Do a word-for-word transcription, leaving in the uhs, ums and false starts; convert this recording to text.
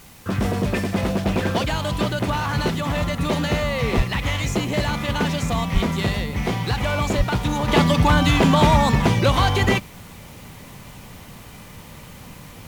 Regarde autour de toi, un avion est détourné. La guerre ici et la fait rage sans pitié. La violence est partout aux quatre coins du monde. Le rock est des...